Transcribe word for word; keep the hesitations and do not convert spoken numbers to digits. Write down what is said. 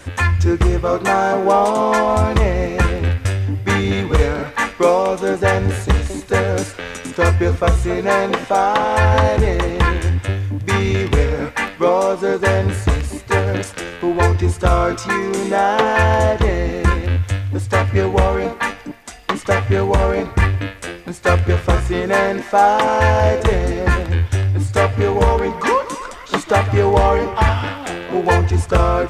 to give out my warning. Beware, brothers and sisters, stop your fussing and fighting. Beware, brothers and sisters, who want to start uniting. Stop your worrying, stop your worrying, stop your fussing and fighting. Stop your worrying, good, stop your worrying, who want to start